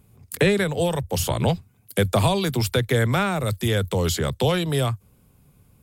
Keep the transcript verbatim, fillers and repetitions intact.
Eilen Orpo sanoi, että hallitus tekee määrätietoisia toimia